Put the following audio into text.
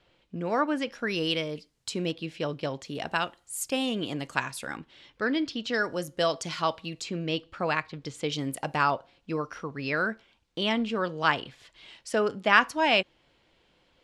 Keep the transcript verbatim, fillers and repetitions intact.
Nor was it created to make you feel guilty about staying in the classroom. Burned In Teacher was built to help you to make proactive decisions about your career and your life. So that's why